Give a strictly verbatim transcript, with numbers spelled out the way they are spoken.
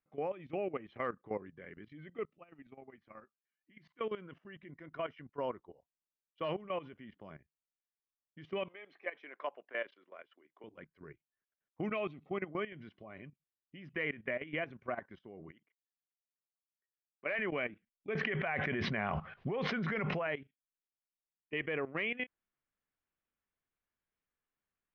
Well, he's always hurt, Corey Davis. He's a good player. He's always hurt. He's still in the freaking concussion protocol. So who knows if he's playing? You saw Mims catching a couple passes last week, or like three. Who knows if Quinnen Williams is playing? He's day-to-day. He hasn't practiced all week. But anyway, let's get back to this now. Wilson's going to play. They better rein it